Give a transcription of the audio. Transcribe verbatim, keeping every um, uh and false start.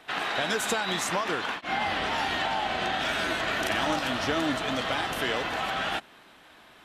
And this time he's smothered. Allen and Jones in the backfield.